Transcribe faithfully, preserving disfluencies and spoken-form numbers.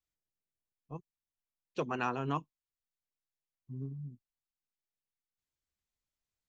อ๋อจบมานานแล้วเนาะอืม